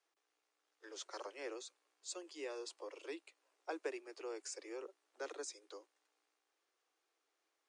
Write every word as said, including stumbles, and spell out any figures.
Los carroñeros son guiados por Rick al perímetro exterior del recinto.